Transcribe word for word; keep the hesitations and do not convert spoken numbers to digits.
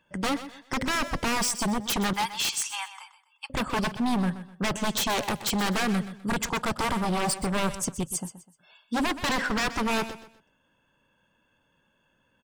Когда, когда я пытаюсь стянуть чемоданище с ленты и проходит мимо, в отличие от чемодана, в ручку которого я успеваю вцепиться. Его перехватывает